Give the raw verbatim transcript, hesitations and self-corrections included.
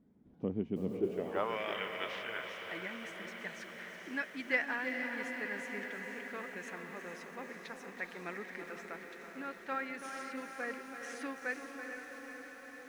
Trochę się to przeciągało, ale wreszcie jest. A ja jestem z Piasków. No idealnie jest teraz jeżdżą tylko te samochody osobowe i czasem takie malutkie dostawcze. No to jest super, super.